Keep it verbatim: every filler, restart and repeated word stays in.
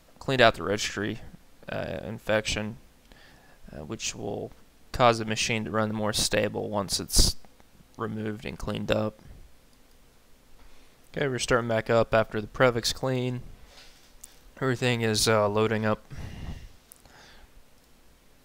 cleaned out the registry uh, infection, uh, which will cause the machine to run more stable once it's removed and cleaned up. Okay, we're starting back up after the Previx clean. Everything is uh, loading up.